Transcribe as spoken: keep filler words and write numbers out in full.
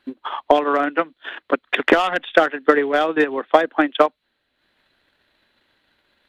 all around them. But Kilcar had started very well. They were five points up